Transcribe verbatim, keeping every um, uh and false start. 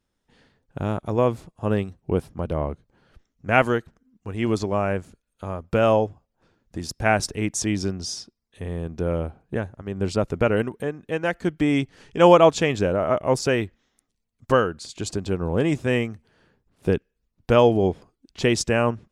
Uh, I love hunting with my dog. Maverick, when he was alive, uh, Belle, these past eight seasons, and uh, yeah, I mean, there's nothing better. And and and that could be, you know what? I'll change that. I, I'll say birds, just in general. Anything that Belle will chase down,